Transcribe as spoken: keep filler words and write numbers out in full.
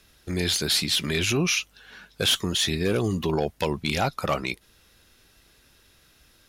Més de sis mesos es considera un dolor pelvià crònic.